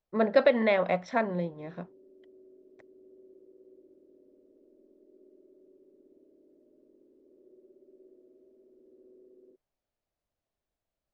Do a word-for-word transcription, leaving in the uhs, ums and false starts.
มันก็เป็นแนวแอกชัน อะไรอย่างเงี้ยค่ะ